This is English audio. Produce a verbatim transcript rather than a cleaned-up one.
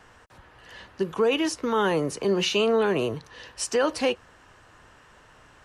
The greatest minds in machine learning still take